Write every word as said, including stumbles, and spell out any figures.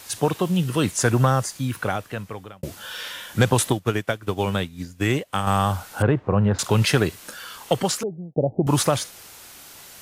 Sportovník dvojic sedmnáctí v krátkém programu nepostoupili tak do volné jízdy a hry pro ně skončily. O poslední krasobruslař